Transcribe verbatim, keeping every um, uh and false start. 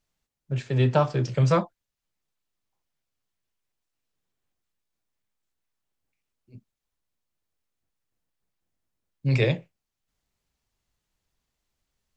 Tu fais des tartes, des trucs comme ça? Ok.